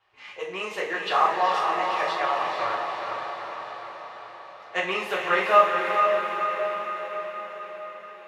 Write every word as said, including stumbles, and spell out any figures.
It means that your job loss didn't catch God off guard. It means the breakup